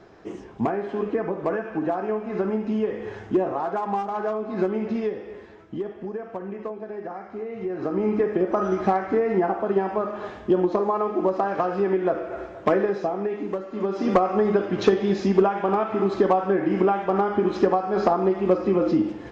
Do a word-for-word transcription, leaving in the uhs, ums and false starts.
मैसूर के बहुत बड़े पुजारियों की जमीन थी ये ये राजा महाराजाओं की जमीन थी ये ये पूरे पंडितों के जाके ये जमीन के पेपर लिखा के यहाँ पर यहाँ पर ये मुसलमानों को बसाया गाजी मिल्लत। पहले सामने की बस्ती बसी, बाद में इधर पीछे की सी ब्लॉक बना, फिर उसके बाद में डी ब्लॉक बना, फिर उसके बाद में सामने की बस्ती बसी।